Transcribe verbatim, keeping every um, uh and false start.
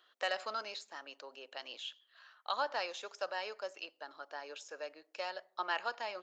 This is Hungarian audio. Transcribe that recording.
telefonon és számítógépen is. A hatályos jogszabályok az éppen hatályos szövegükkel, a már hatályon